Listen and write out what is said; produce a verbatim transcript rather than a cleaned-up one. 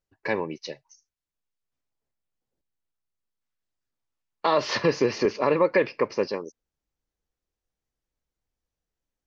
何回も見ちゃいます。あ、そうです、そうです。そうです、あればっかりピックアップされちゃうんです。